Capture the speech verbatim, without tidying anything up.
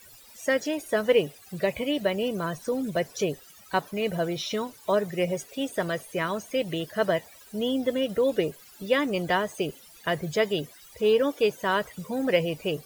सजे संवरे गठरी बने मासूम बच्चे अपने भविष्यों और गृहस्थी समस्याओं से बेखबर नींद में डूबे या निंदा से अधजगे फेरों के साथ घूम रहे थे।